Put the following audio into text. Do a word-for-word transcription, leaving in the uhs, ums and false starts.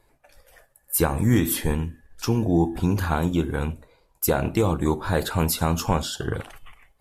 蒋月泉，中国评弹艺人，蒋调流派唱腔创始人。